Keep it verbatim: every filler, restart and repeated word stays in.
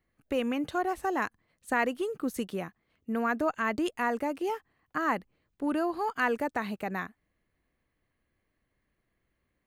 Payment ᱦᱚᱨᱟ ᱥᱟᱞᱟᱜ ᱥᱟᱹᱨᱤᱜᱮᱧ ᱠᱩᱥᱤ ᱜᱮᱭᱟ ᱾ ᱱᱚᱶᱟ ᱫᱚ ᱟᱹᱰᱤ ᱟᱞᱜᱟ ᱜᱮᱭᱟ ᱟᱨ ᱯᱩᱨᱟᱹᱣ ᱦᱚᱸ ᱟᱞᱜᱟ ᱛᱟᱦᱮᱸ ᱠᱟᱱᱟ ᱾